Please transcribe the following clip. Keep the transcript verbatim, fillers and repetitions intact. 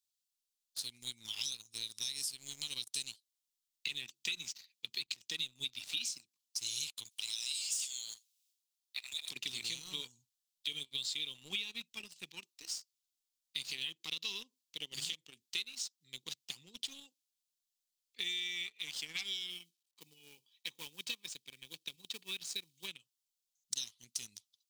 Soy muy malo, de verdad que soy muy malo para el tenis. En el tenis, es que el tenis es muy difícil. Sí, es complicadísimo. Porque, por ejemplo, yo me considero muy hábil para los deportes, en general para todo, pero por ejemplo el tenis me cuesta mucho, eh, en general, como he jugado muchas veces, pero me cuesta mucho poder ser bueno. Ya, entiendo.